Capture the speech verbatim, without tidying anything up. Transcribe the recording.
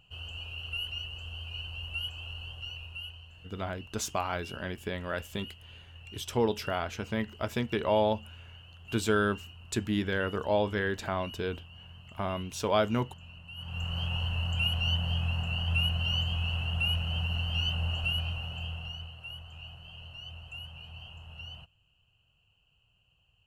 that I despise or anything, or I think is total trash. I think I think they all deserve to be there. They're all very talented. Um, so I have no.